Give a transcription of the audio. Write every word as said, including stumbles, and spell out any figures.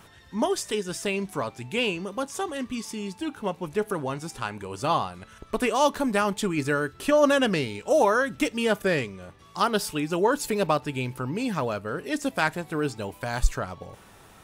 Most stays the same throughout the game, but some N P Cs do come up with different ones as time goes on. But they all come down to either kill an enemy or get me a thing. Honestly, the worst thing about the game for me, however, is the fact that there is no fast travel.